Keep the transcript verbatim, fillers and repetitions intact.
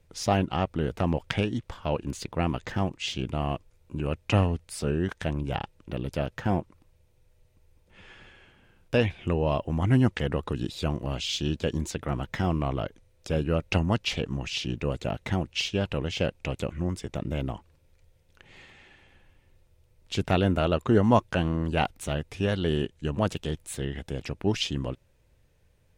sign up เลยทำหมกให้เผา Instagram account ชีเนาะอยู่เจ้าซื้อกันยาเดี๋ยวเราจะ account แต่ลัวอุมาโนยกเกดว่าก็ยิ่งว่าชีจะ Instagram account เนาะเลยจะอยู่เจ้ามัดเชมชีด้วยจะ account เชียตัวเลยเชตัวเจ้านู่นสิตันได้เนาะชิตาเล่นแต่เราก็ยังมองกันอยากใจเที่ยเลยยังมองจะเกิดซื้อแต่จะพูดชิม